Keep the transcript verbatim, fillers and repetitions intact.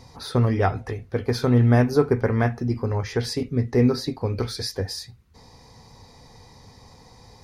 sono gli altri, perché sono il mezzo che permette di conoscersi mettendosi contro se stessi.